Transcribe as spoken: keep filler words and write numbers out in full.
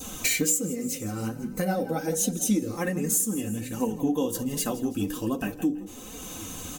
十四年前啊，大家我不知道还记不记得，二零零四年的时候 ，Google 曾经小股比投了百度。